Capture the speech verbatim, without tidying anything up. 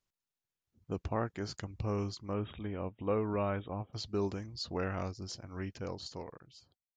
The park is composed mostly of low-rise office buildings, warehouses and retail stores.